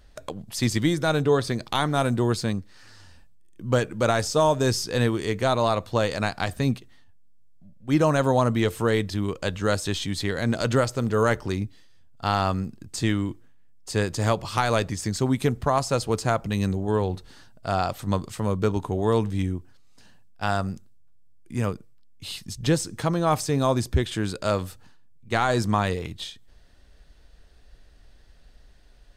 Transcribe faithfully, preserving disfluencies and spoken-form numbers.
C C V is not endorsing. I'm not endorsing. But but I saw this, and it, it got a lot of play. And I, I think we don't ever want to be afraid to address issues here and address them directly um, to to to help highlight these things so we can process what's happening in the world uh, from a from a biblical worldview. Um, you know, just coming off seeing all these pictures of guys my age